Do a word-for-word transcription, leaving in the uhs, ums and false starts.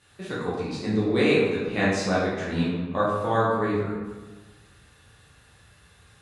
Difficulties in the way of the Pan-Slavic dream are far greater.